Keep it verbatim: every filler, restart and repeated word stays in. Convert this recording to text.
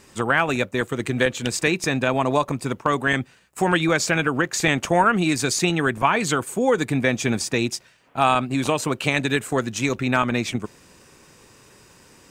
There's a rally up there for the Convention of States, and I want to welcome to the program former U S Senator Rick Santorum. He is a senior advisor for the Convention of States. Um, he was also a candidate for the G O P nomination for